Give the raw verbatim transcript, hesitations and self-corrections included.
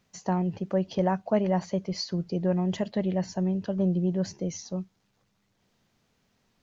stanti, poiché l'acqua rilassa i tessuti e dona un certo rilassamento all'individuo stesso.